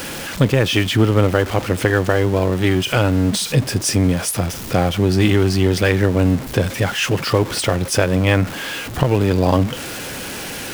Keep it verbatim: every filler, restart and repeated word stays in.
Like, yeah, she, she would have been a very popular figure, very well reviewed, and it did seem, yes, that that was it was years later when the, the actual trope started setting in, probably along